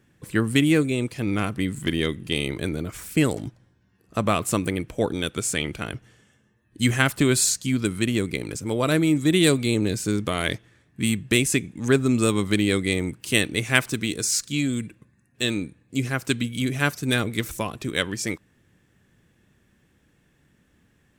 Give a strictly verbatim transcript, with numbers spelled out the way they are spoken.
If your video game cannot be video game and then a film about something important at the same time, you have to eschew the video gameness. I mean, what I mean video gameness is by the basic rhythms of a video game can't, they have to be eschewed, and you have to be, you have to now give thought to every single